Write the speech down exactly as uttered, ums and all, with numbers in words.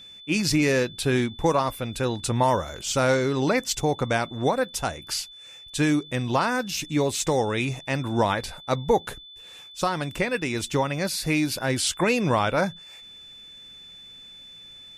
easier to put off until tomorrow. So let's talk about what it takes to enlarge your story and write a book. Simon Kennedy is joining us. He's a screenwriter.